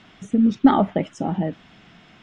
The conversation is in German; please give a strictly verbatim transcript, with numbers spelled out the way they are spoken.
nicht mehr aufrechtzuerhalten.